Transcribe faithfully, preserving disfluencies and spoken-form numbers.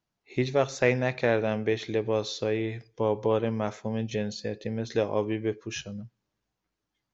هیچوقت سعی نکردم بهش لباسایی با بار مفهوم جنسیتی مثل آبی بپوشونم